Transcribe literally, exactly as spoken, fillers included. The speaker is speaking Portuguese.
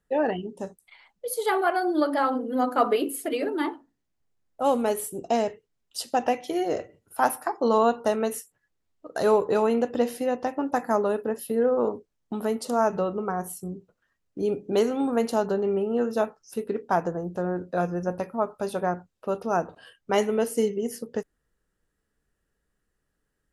Violenta. Você já mora num lugar, num local bem frio, né? Oh, mas é, tipo, até que faz calor até, mas eu, eu ainda prefiro, até quando tá calor, eu prefiro um ventilador no máximo. E mesmo um ventilador em mim, eu já fico gripada, né? Então, eu, eu, às vezes até coloco pra jogar pro outro lado. Mas no meu serviço,